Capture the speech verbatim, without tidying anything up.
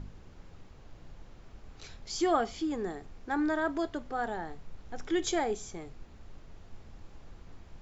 Все, Афина, нам на работу пора. Отключайся.